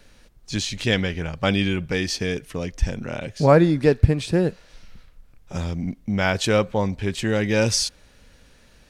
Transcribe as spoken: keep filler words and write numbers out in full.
Just you can't make it up. I needed a base hit for like ten racks. Why do you get pinched hit? Um, matchup on pitcher, I guess.